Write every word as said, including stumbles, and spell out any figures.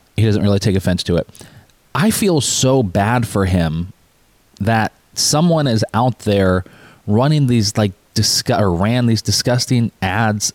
he doesn't really take offense to it. I feel so bad for him that someone is out there running these like disgu- or ran these disgusting ads